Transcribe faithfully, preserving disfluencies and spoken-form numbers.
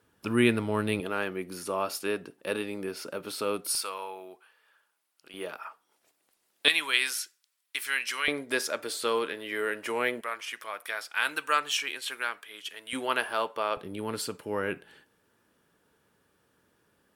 three in the morning and I am exhausted editing this episode, so yeah. Anyways, if you're enjoying this episode and you're enjoying Brown History Podcast and the Brown History Instagram page and you want to help out and you want to support